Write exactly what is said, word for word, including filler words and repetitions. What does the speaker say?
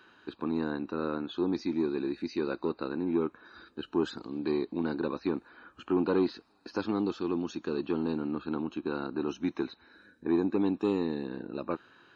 exponía entrada en su domicilio del edificio Dakota de New York después de una grabación. Os preguntaréis, ¿está sonando solo música de John Lennon, no suena música de los Beatles? Evidentemente, la parte